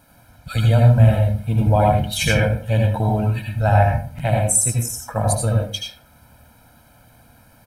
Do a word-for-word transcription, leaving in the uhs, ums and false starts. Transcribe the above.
A young man in a white shirt and gold and black has sits cross-legged.